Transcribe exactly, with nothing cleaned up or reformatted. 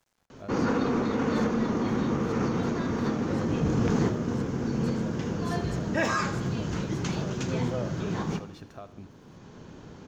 Abscheuliche Taten